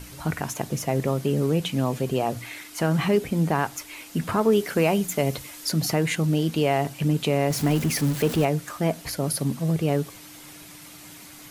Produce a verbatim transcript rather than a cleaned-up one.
podcast episode or the original video. So I'm hoping that you probably created some social media images, maybe some video clips or some audio